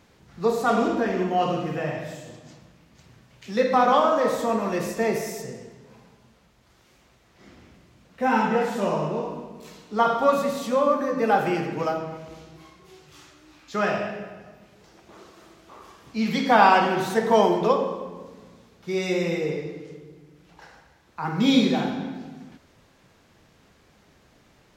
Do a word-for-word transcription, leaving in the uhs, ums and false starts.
lo saluta in un modo diverso. Le parole sono le stesse. Cambia solo la posizione della virgola. Cioè, il vicario, il secondo, che ammira